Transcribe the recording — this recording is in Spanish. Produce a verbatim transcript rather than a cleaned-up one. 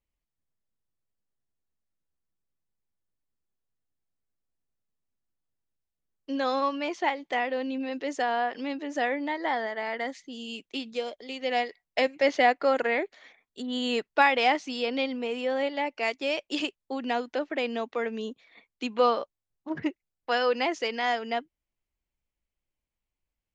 No, me saltaron y me empezaba, me empezaron a ladrar así y yo literal empecé a correr y paré así en el medio de la calle y un auto frenó por mí. Tipo, fue una escena de una...